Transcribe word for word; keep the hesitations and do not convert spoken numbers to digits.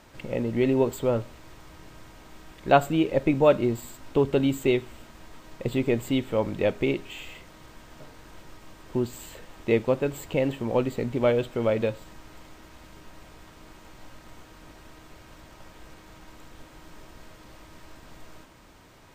and it really works well. Lastly, EpicBot is totally safe, as you can see from their page, whose they've gotten scans from all these antivirus providers.